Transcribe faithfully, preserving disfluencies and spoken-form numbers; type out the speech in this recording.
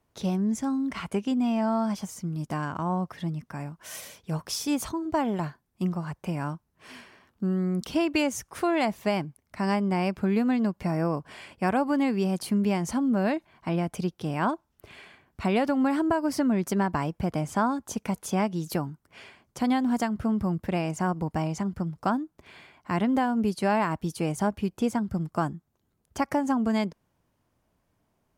갬성 가득이네요 하셨습니다. 어, 그러니까요. 역시 성발라인 것 같아요. 음, 케이비에스 쿨 에프엠 강한나의 볼륨을 높여요. 여러분을 위해 준비한 선물 알려드릴게요. 반려동물 함바구스 물지마 마이패드에서 치카치약 이 종, 천연 화장품 봉프레에서 모바일 상품권, 아름다운 비주얼 아비주에서 뷰티 상품권, 착한 성분의